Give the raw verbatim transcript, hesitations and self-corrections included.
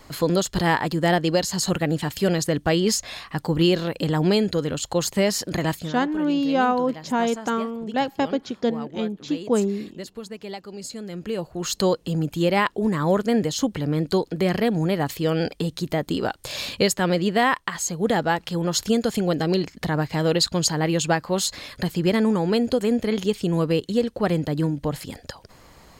fondos para ayudar a diversas organizaciones del país a cubrir el aumento de los costes relacionados con el incremento de las tasas de adjudicación o award rates, después de que la Comisión de Empleo Justo emitiera una orden de suplemento de remuneración equitativa. Esta medida aseguraba que unos ciento cincuenta mil trabajadores con salarios bajos recibieran un aumento de entre el diecinueve y el cuarenta y uno por ciento.